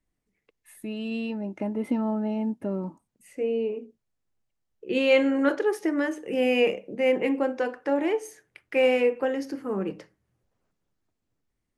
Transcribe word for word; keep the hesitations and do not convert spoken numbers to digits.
Sí, me encanta ese momento. Sí. Y en otros temas, eh, de, en cuanto a actores, ¿qué, cuál es tu favorito?